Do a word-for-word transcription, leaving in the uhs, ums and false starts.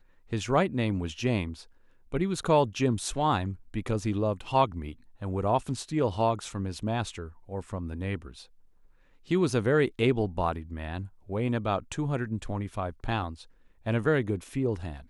His right name was James, but he was called Jim Swime because he loved hog meat and would often steal hogs from his master or from the neighbors. He was a very able-bodied man, weighing about two hundred twenty-five pounds, and a very good field hand.